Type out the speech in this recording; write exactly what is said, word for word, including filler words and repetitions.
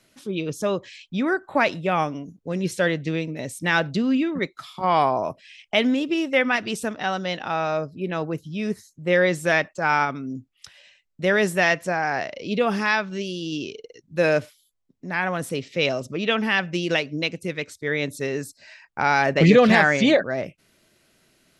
for you. So you were quite young when you started doing this. Now, do you recall, and maybe there might be some element of, you know, with youth, there is that, um, there is that, uh, you don't have the, the, I don't want to say fails, but you don't have the like negative experiences uh, that well, you don't carrying, have fear, right?